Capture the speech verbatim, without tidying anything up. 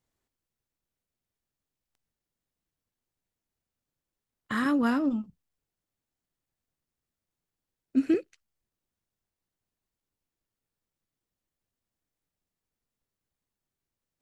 Ah, wow.